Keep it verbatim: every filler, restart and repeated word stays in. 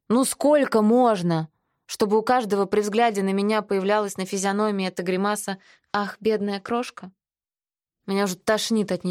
Ну сколько можно? Чтобы у каждого при взгляде на меня появлялась на физиономии эта гримаса «Ах, бедная крошка». Меня уже тошнит от нее.